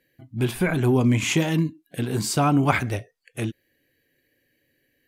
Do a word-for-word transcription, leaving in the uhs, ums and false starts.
بالفعل هو من شأن الإنسان وحده